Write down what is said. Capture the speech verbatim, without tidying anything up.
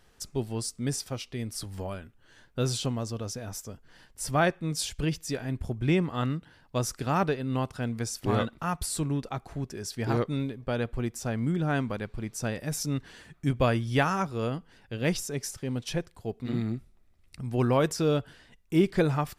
bewusst missverstehen zu wollen. Das ist schon mal so das Erste. Zweitens spricht sie ein Problem an, was gerade in Nordrhein-Westfalen ja. absolut akut ist. Wir ja. hatten bei der Polizei Mülheim, bei der Polizei Essen über Jahre rechtsextreme Chatgruppen, mhm. wo Leute ekelhaft